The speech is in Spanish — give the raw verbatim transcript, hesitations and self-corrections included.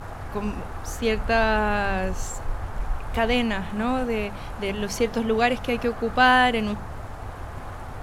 con ciertas cadenas, ¿no? de, de los ciertos lugares que hay que ocupar en un